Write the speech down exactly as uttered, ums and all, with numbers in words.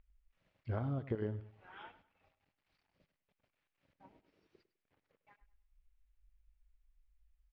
Ah, qué bien.